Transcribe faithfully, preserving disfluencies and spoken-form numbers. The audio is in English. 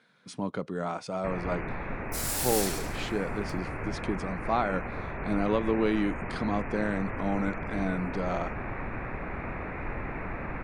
smoke up your ass. I was like, holy shit, this is this kid's on fire. And I love the way you come out there and own it. And uh,